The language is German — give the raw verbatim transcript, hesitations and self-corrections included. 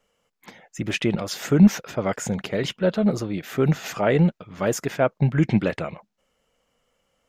Sie bestehen aus fünf verwachsenen Kelchblättern sowie fünf freien, weiß gefärbten Blütenblättern.